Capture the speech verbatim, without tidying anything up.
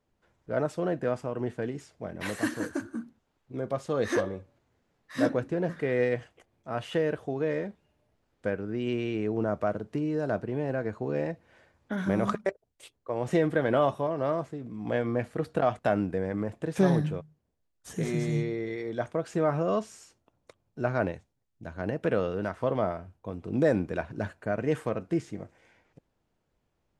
Ganas una y te vas a dormir feliz. Bueno, me pasó eso. Me pasó eso a mí. La cuestión es que ayer jugué, perdí una partida, la primera que jugué. Me enojé, Ajá. como siempre me enojo, ¿no? Sí, me, me frustra bastante, me, me estresa Claro. mucho. Sí, sí, sí. Y las próximas dos las gané. Las gané, pero de una forma contundente. Las, las carrié fuertísima.